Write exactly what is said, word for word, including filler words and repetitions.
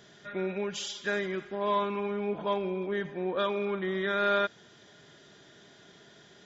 الشيطان يخوف أولياءه